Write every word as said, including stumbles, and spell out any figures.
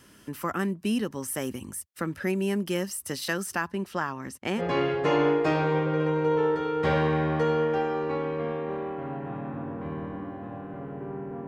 For unbeatable savings, from premium gifts to show-stopping flowers and...